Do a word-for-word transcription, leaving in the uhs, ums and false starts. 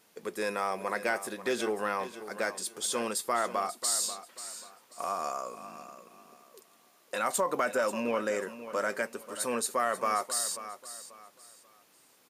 But then um, when I got to the digital realm, I got this PreSonus Firebox. Um, and I'll talk about that more later. But I got the PreSonus Firebox.